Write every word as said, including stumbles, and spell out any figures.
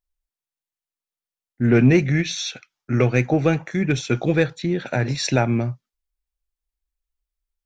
Le négus l'aurait convaincu de se convertir à l'islam.